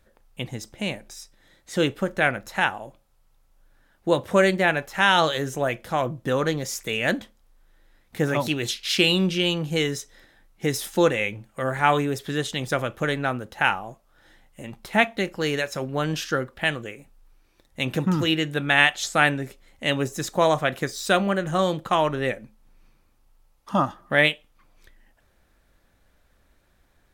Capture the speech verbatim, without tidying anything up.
in his pants. So he put down a towel. Well, putting down a towel is like called building a stand. Because like oh. he was changing his his footing or how he was positioning himself by putting down the towel. And technically that's a one-stroke penalty. And completed hmm. the match, signed the, and was disqualified because someone at home called it in. Huh. Right?